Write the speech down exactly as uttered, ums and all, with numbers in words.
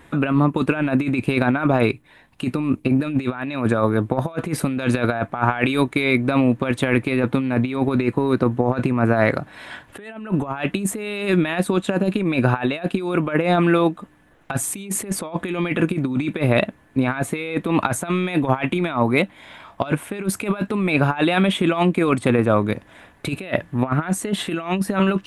ब्रह्मपुत्र नदी दिखेगा ना भाई कि तुम एकदम दीवाने हो जाओगे। बहुत ही सुंदर जगह है, पहाड़ियों के एकदम ऊपर चढ़ के जब तुम नदियों को देखोगे तो बहुत ही मज़ा आएगा। फिर हम लोग गुवाहाटी से, मैं सोच रहा था कि मेघालय की ओर बढ़े हम लोग। अस्सी से सौ किलोमीटर की दूरी पे है यहाँ से। तुम असम में गुवाहाटी में आओगे और फिर उसके बाद तुम मेघालय में शिलोंग की ओर चले जाओगे। ठीक है, वहाँ से शिलोंग से हम लोग